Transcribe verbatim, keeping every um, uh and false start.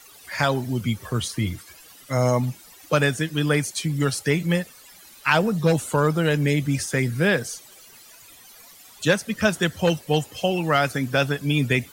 how it would be perceived. Um, but as it relates to your statement, I would go further and maybe say this. Just because they're both, both polarizing doesn't mean they